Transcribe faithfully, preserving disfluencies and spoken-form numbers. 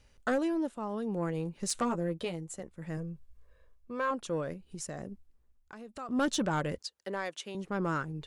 Early on the following morning, his father again sent for him. "Mountjoy," he said, "I have thought much about it, and I have changed my mind.